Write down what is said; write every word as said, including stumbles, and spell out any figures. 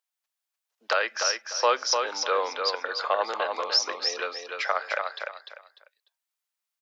Dikes, Dikes slugs, slugs, and domes, and domes are common and mostly made of trachyte.